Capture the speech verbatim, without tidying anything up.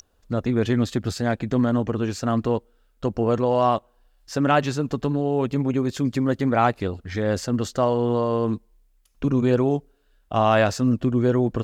na té veřejnosti prostě nějaký to jméno, protože se nám to, to povedlo a jsem rád, že jsem to tomu těm Budějovicům tímhletím vrátil, že jsem dostal tu důvěru a já jsem tu důvěru